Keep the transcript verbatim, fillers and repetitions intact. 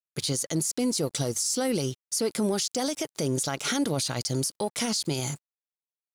washes and spins your clothes slowly so it can wash delicate things like hand wash items or cashmere.